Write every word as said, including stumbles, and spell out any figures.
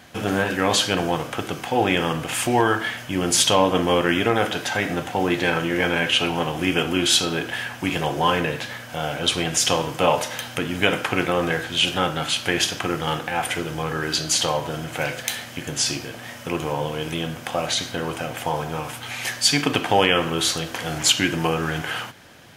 Other than that, you're also going to want to put the pulley on before you install the motor. You don't have to tighten the pulley down. You're going to actually want to leave it loose so that we can align it uh, as we install the belt. But you've got to put it on there because there's not enough space to put it on after the motor is installed. And in fact, you can see that it'll go all the way to the end of the plastic there without falling off. So you put the pulley on loosely and screw the motor in.